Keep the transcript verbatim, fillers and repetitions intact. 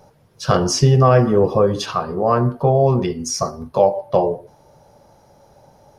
陳師奶要去柴灣歌連臣角道